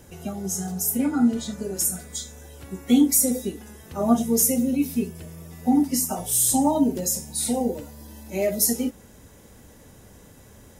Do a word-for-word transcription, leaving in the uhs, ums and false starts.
que é um exame extremamente interessante e tem que ser feito, onde você verifica como que está o sono dessa pessoa, é, você tem